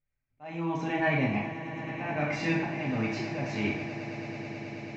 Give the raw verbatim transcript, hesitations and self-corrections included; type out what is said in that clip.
失敗を恐れないでね。それが学習過程の一部だし。